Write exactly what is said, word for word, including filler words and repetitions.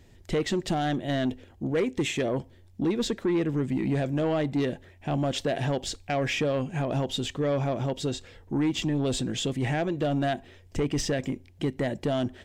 Take some time and rate the show. Leave us a creative review. You have no idea how much that helps our show, how it helps us grow, how it helps us reach new listeners. So if you haven't done that, take a second, get that done.